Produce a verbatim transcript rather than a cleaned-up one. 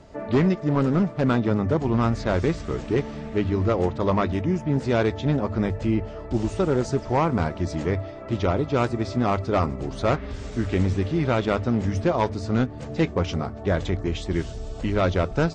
Gemlik Limanı'nın hemen yanında bulunan serbest bölge ve yılda ortalama yedi yüz bin ziyaretçinin akın ettiği uluslararası fuar merkeziyle ticari cazibesini artıran Bursa, ülkemizdeki ihracatın yüzde altısını tek başına gerçekleştirir. İhracatta